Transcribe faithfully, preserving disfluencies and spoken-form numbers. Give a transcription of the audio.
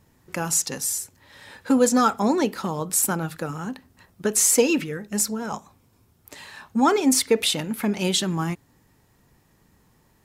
Augustus, who was not only called Son of God, but Savior as well. One inscription from Asia Minor